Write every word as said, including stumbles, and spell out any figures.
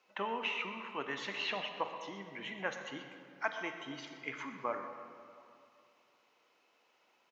Thau souffre des sections sportives de gymnastique, athlétisme et football.